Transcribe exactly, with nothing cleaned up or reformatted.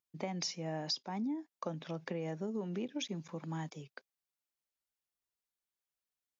Sentència a Espanya contra el creador d'un virus informàtic.